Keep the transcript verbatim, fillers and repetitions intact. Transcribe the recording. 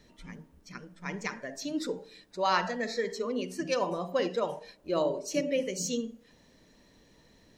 传讲传讲的清楚。主啊，真的是求你赐给我们会众有谦卑的心，